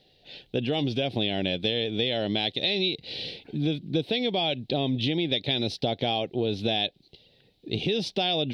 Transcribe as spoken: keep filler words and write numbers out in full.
The drums definitely aren't it. They they are immaculate. And he, the the thing about um, Jimmy that kind of stuck out was that his style of